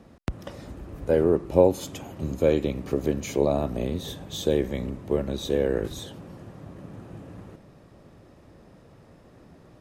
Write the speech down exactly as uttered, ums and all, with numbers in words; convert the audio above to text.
They repulsed invading provincial armies, saving Buenos Aires.